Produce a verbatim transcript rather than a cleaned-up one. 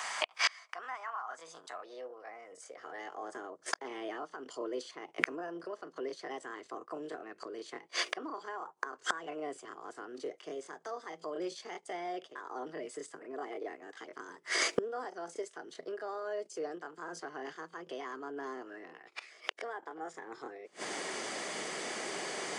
咁啊，因為我之前做醫護嗰陣時候咧，我就誒、呃、有一份 police check，咁咧嗰份 police check 咧就係 for 工作嘅 police check。咁我喺度 apply 緊嘅時候，我就諗住其實都係 police check 啫，其實我諗佢哋 system 應該都係一樣嘅睇法，咁都係個 system 出，應該照樣等翻上去，慳翻幾廿蚊啦咁樣樣。咁啊等咗上去。